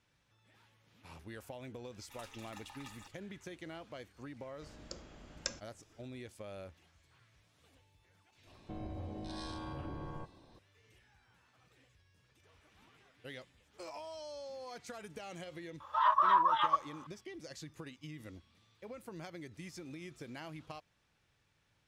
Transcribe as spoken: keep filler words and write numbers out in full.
We are falling below the sparking line, which means we can be taken out by three bars. That's only if uh there you go. Oh, I tried to down heavy him. Didn't work out. You know, this game's actually pretty even. It went from having a decent lead to now he popped.